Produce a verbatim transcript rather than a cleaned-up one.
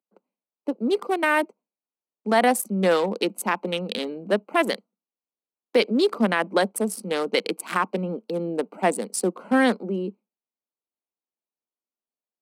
میکند, let us know it's happening in the present. But میکند lets us know that it's happening in the present. So currently,